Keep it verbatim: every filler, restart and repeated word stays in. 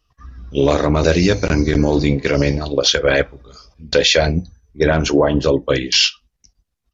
La ramaderia prengué molt d'increment en la seva època, deixant grans guanys al país.